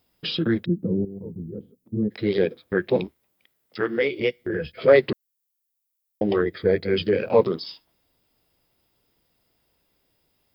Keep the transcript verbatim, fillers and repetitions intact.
ঠিক আছে. For me, it is quite more exciting than others.